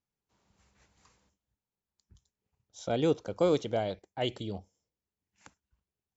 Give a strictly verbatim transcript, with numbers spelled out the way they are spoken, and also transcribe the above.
салют какой у тебя ай кью